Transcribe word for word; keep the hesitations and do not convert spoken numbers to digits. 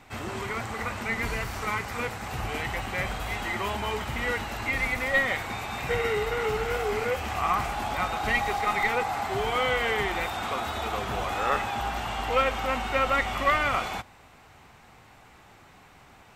Look at that, look at that, look at that side flip. Look at that speed. You can almost hear it skidding in the air. Ah, now the pink is going to get it. Way, that's close to the water. Let's until that crowd.